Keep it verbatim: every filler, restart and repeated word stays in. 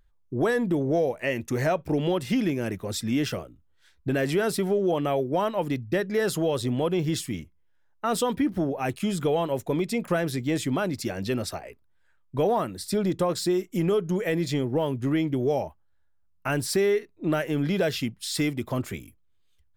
when the war end to help promote healing and reconciliation. The Nigerian Civil War now one of the deadliest wars in modern history, and some people accuse Gowon of committing crimes against humanity and genocide. Gowon still dey talk say he no do anything wrong during the war and say na him leadership save the country.